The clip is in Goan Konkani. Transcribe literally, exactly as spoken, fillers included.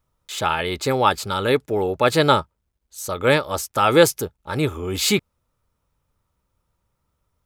शाळेचें वाचनालय पळोवपाचें ना. सगळें अस्ताव्यस्त आनी हळशीक.